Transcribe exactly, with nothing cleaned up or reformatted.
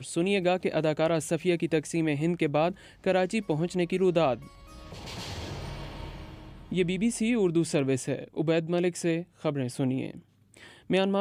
सुनिएगा कि अदाकारा सफिया की तकसीम हिंद के बाद कराची पहुंचने की रुदाद। ये बीबीसी उर्दू सर्विस है। उबैद मलिक से खबरें सुनिए। म्यांमार